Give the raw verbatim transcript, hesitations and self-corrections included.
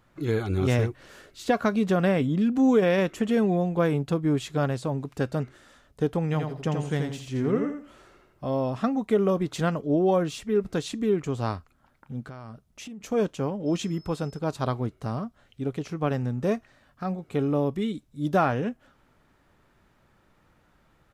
예, 안녕하세요. 예, 시작하기 전에 일부에 최재형 의원과의 인터뷰 시간에서 언급됐던 대통령 국정수행 지지율, 어, 한국갤럽이 지난 오월 십일부터 십이일 조사, 그러니까 취임 초였죠. 오십이 퍼센트가 잘하고 있다. 이렇게 출발했는데 한국갤럽이 이달